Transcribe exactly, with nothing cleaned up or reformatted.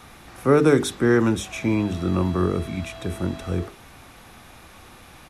Further experiments changed the number of each different type.